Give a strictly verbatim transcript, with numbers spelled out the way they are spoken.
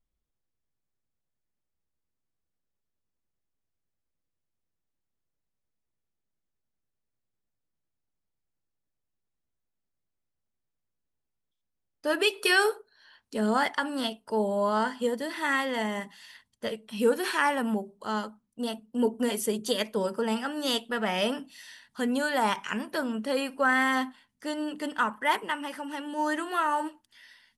Tôi biết chứ. Trời ơi, âm nhạc của Hiếu thứ hai là tại- Hiếu thứ hai là một ờ, nhạc một nghệ sĩ trẻ tuổi của làng âm nhạc mà bạn. Hình như là ảnh từng thi qua King King of Rap năm hai không hai không đúng không?